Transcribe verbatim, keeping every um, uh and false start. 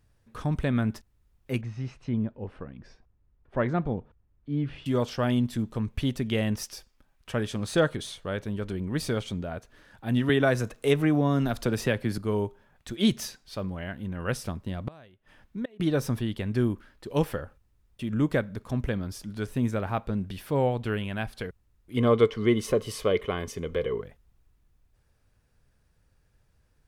complement existing offerings. For example, if you are trying to compete against traditional circus, right, and you're doing research on that, and you realize that everyone after the circus go to eat somewhere in a restaurant nearby, maybe that's something you can do to offer. You look at the complements, the things that happened before, during, and after, in order to really satisfy clients in a better way.